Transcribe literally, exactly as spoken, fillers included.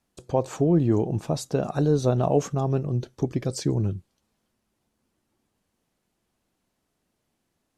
Das Portfolio umfasste alle seine Aufnahmen und Publikationen.